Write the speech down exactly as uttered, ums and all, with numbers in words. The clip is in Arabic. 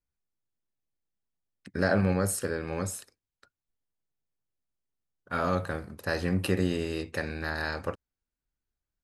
لا، الممثل الممثل. اه، كان بتاع جيم كيري، كان آه، برضه